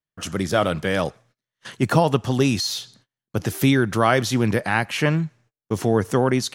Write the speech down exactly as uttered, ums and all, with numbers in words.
but he's out on bail. You call the police, but the fear drives you into action before authorities